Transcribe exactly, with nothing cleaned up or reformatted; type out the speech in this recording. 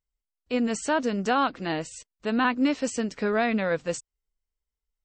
In the sudden darkness, the magnificent corona of the